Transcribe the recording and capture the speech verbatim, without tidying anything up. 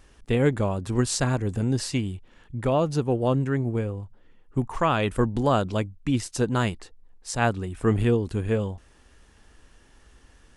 Their gods were sadder than the sea, gods of a wandering will, who cried for blood like beasts at night, sadly from hill to hill.